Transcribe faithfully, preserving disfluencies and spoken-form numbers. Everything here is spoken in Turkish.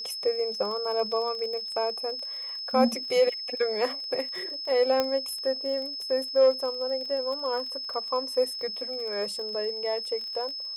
İstediğim zaman arabama binip zaten kaotik bir yere giderim yani. Eğlenmek istediğim sesli ortamlara giderim ama artık kafam ses götürmüyor yaşındayım gerçekten.